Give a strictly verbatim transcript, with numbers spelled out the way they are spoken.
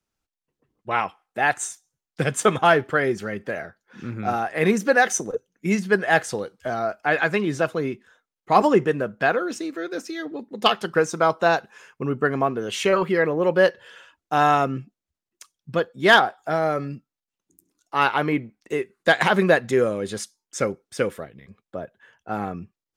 Wow. That's, that's some high praise right there. Mm-hmm. Uh, and he's been excellent. He's been excellent. Uh, I, I think he's definitely probably been the better receiver this year. We'll, we'll talk to Chris about that when we bring him onto the show here in a little bit. Um, but yeah, um, I, I mean, it, that having that duo is just so, so frightening, but um,